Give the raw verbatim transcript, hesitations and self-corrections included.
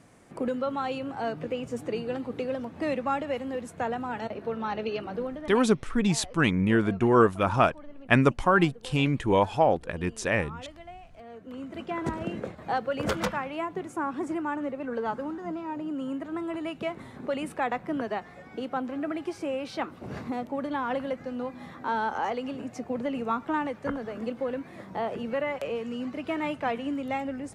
There was a pretty spring near the door of the hut, and the party came to a halt at its edge.